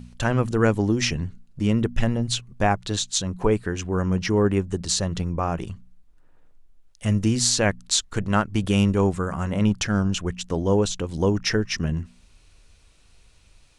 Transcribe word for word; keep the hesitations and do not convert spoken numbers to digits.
Time of the Revolution, the Independents, Baptists, and Quakers were a majority of the dissenting body, and these sects could not be gained over on any terms which the lowest of low churchmen